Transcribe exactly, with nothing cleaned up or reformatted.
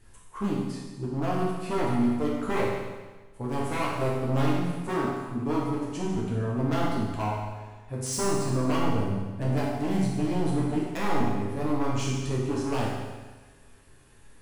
Crete would not have killed him if they could, for they thought that the mighty folk who lived with Jupiter on the mountain top had sent him among them, and that these beings would be angry if anyone should take his life.